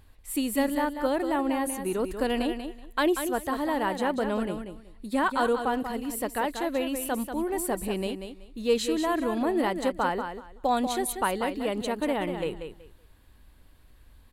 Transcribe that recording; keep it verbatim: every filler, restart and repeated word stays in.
सीझरला कर लावण्यास विरोध करणे आणि स्वतःला राजा बनवणे ह्या आरोपांखाली सकाळच्या वेळी संपूर्ण सभेने येशूला रोमन राज्यपाल पॉन्शस पायलट यांच्याकडे आणले.